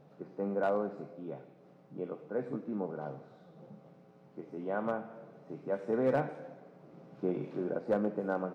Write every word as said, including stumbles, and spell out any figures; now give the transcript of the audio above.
que está en grado de sequía, y en los tres últimos grados, que se llama sequía severa, que desgraciadamente nada más